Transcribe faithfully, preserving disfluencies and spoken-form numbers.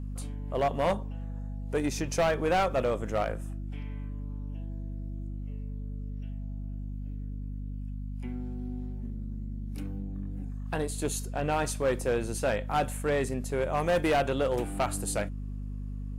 a lot more, but you should try it without that overdrive. And it's just a nice way to, as I say, add phrase into it, or maybe add a little faster second.